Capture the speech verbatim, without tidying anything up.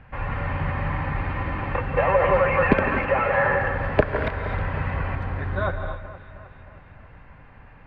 That was pretty nasty down there. It does.